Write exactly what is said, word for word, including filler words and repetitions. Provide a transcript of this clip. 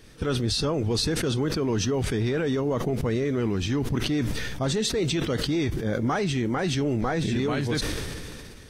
Transmissão, você fez muito elogio ao Ferreira e eu acompanhei no elogio, porque a gente tem dito aqui, é, mais, de, mais de um, mais de, mais de